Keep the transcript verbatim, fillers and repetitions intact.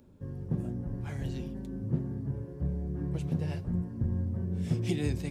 Where is he? Where's my dad? He didn't think